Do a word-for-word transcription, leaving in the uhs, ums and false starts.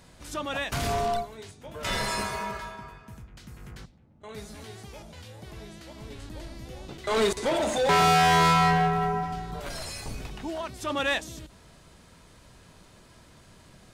Summon it! Only spoonful! Who wants some of this?